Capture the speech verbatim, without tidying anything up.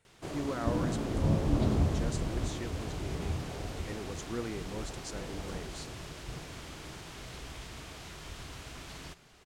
A few hours we followed just as the ship was gaining, and it was really a most exciting race.